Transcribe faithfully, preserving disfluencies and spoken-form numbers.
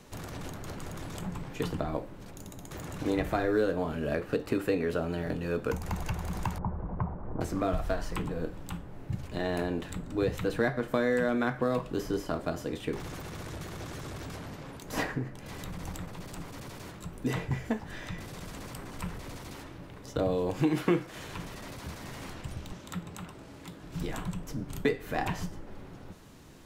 Just about. I mean, if I really wanted it, I could put two fingers on there and do it, but that's about how fast I can do it. And with this rapid fire uh, macro, this is how fast I can shoot. So, yeah, it's a bit fast.